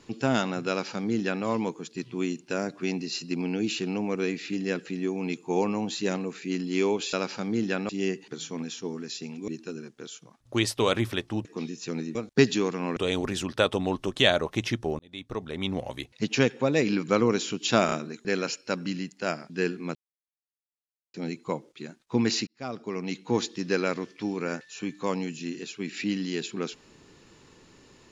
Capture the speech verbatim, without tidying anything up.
Lontana dalla famiglia normo-costituita, quindi si diminuisce il numero dei figli al figlio unico o non si hanno figli o se la famiglia non si è persone sole, singole, vita delle persone. Questo ha riflettuto condizioni di peggiorano. È un risultato molto chiaro che ci pone dei problemi nuovi. E cioè qual è il valore sociale della stabilità del matrimonio di coppia? Come si calcolano i costi della rottura sui coniugi e sui figli e sulla